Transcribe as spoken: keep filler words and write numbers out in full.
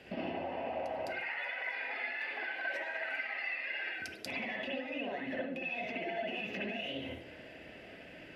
I don't kill anyone who dares to go against me.